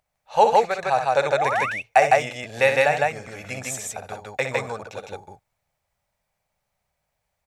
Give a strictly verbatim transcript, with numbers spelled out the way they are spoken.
ꯍꯧꯈꯤꯕ ꯊꯥ ꯇꯔꯨꯛꯇꯒꯤ ꯑꯩꯒꯤ ꯂꯦꯟꯂꯥꯏꯟ ꯕꯤꯜ ꯔꯤꯗꯤꯡꯁꯤꯡ ꯑꯗꯨ ꯑꯩꯉꯣꯟꯗ ꯎꯠꯂꯛꯎ꯫